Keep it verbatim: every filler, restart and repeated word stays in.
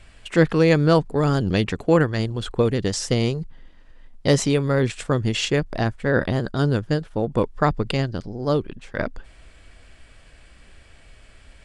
Strictly a milk run, Major Quartermain was quoted as saying, as he emerged from his ship after an uneventful but propaganda-loaded trip.